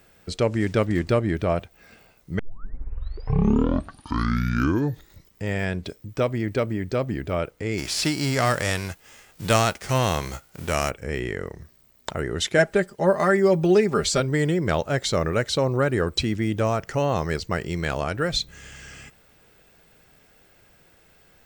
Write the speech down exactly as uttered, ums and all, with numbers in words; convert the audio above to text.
It's w w w dot and w w w dot a cern dot com dot a u. Are you a skeptic or are you a believer? Send me an email. X-Zone at x zone radio t v dot com is my email address.